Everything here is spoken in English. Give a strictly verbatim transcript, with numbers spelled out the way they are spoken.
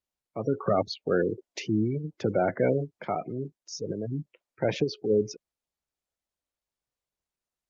Other crops were tea, tobacco, cotton, cinnamon, precious woods,